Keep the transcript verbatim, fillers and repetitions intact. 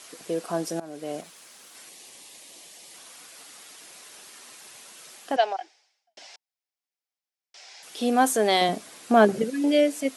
っていう感じなので、ただまあ聞きますね。まあ自分で設